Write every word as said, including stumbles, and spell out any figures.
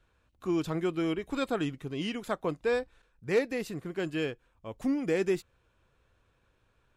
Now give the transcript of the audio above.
그 장교들이 쿠데타를 일으켰던 이이육 사건 때 내 대신 그러니까 이제 어, 국내 대신